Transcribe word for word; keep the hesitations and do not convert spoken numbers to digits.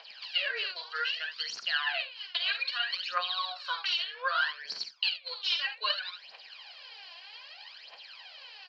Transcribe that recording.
variable version of this guy, and every time the draw function runs, it will check whether